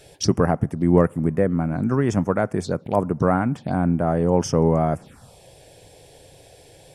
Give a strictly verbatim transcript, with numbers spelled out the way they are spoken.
super happy to be working with them. And, and the reason for that is that I love the brand, and I also uh,